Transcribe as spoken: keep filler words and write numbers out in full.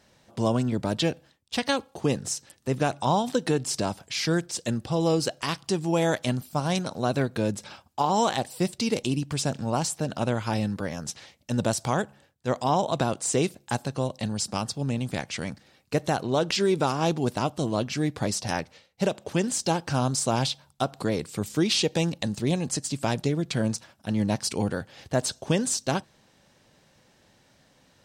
Blowing your budget? Check out Quince. They've got all the good stuff, shirts and polos, activewear, and fine leather goods, all at fifty to eighty percent less than other high-end brands. And the best part? They're all about safe, ethical, and responsible manufacturing. Get that luxury vibe without the luxury price tag. Hit up quince.com slash upgrade for free shipping and three sixty-five day returns on your next order. That's quince dot com.